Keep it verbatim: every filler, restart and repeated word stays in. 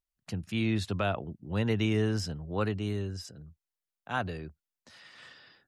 confused about when it is and what it is, and I do.